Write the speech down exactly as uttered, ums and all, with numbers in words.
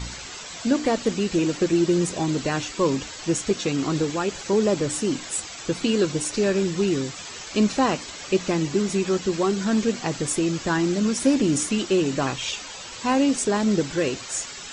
Look at the detail of the readings on the dashboard, the stitching on the white faux leather seats, the feel of the steering wheel. In fact, it can do zero to one hundred at the same time. The Mercedes C A. Harry slammed the brakes.